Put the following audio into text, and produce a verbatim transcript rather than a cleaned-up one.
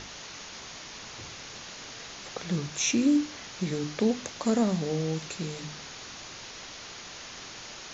включи ютуб караоке